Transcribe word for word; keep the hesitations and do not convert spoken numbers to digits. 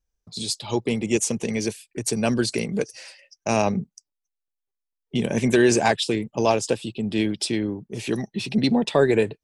just hoping to get something as if it's a numbers game. But, um, you know, I think there is actually a lot of stuff you can do to, if you're, if you can be more targeted,